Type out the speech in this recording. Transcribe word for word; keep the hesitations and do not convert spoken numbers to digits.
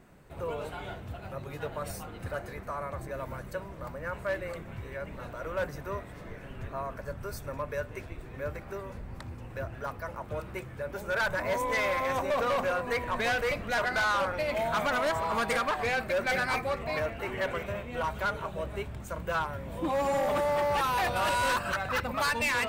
Tuh, nah begitu pas cerita-cerita anak-anak segala macem, namanya apa nih, ya kan? Nah barulah di situ uh, kecetus nama Beltik. Beltik tuh belakang apotik, dan terus sebenarnya ada S-nya, S-nya itu Beltik, apotik, belakang apotik. Apa namanya? Apotik apa? Beltik belakang apotik. Beltik eh maksudnya belakang apotik Serdang. Oh, berarti tempatnya